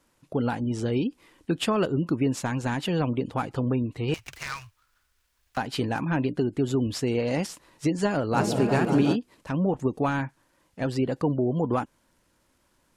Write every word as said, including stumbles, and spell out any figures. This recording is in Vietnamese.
cuộn lại như giấy, được cho là ứng cử viên sáng giá cho dòng điện thoại thông minh thế hệ tiếp theo. Tại triển lãm hàng điện tử tiêu dùng C E S diễn ra ở Las Vegas, Mỹ tháng một vừa qua, L G đã công bố một đoạn